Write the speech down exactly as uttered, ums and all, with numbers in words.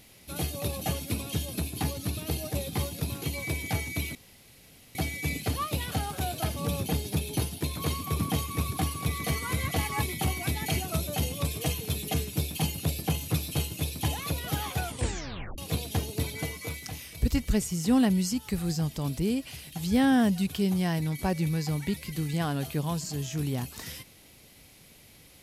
Petite précision, la musique que vous entendez vient du Kenya et non pas du Mozambique, d'où vient en l'occurrence Julia.